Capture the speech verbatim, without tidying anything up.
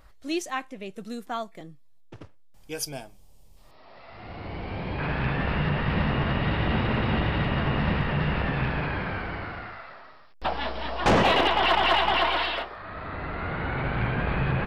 Please activate the Blue Falcon. Yes, ma'am.